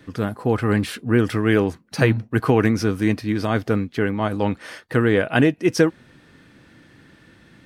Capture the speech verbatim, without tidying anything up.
quarter-inch reel-to-reel tape mm. recordings of the interviews I've done during my long career. And it, it's a